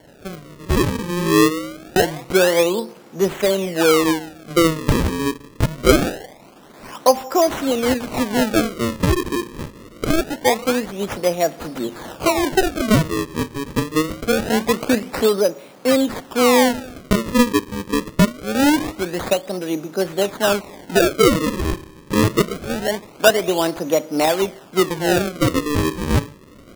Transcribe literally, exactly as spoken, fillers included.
a girl the same way they do. Of course you need to do the typical things which they have to do. To keep children in school to the secondary, because that's not the reason whether they want to get married with whom